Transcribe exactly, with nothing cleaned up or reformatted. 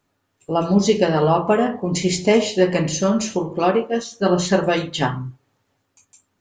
La música de l'òpera consisteix de cançons folklòriques de l'Azerbaidjan.